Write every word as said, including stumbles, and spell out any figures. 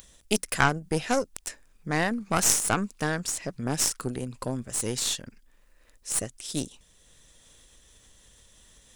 It can't be helped. Man must sometimes have masculine conversation, said he.